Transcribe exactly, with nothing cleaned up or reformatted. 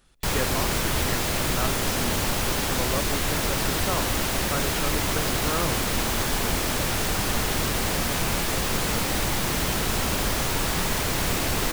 She had lost her chance to come out of the sea, and the lovely princess herself find a charming prince of her own.